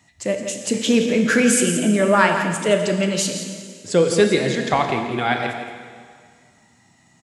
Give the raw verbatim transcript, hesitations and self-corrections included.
to, to keep increasing in your life instead of diminishing. So Cynthia, as you're talking, you know, I, I